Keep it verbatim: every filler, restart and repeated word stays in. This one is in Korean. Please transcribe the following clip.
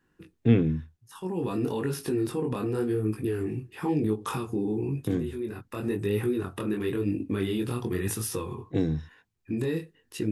음, 서로 만 어렸을 때는 서로 만나면 그냥 형 욕하고 니네 음, 형이 나빴네 내 형이 나빴네 막 이런 막 얘기도 하고 막 이랬었어. 음. 근데 지금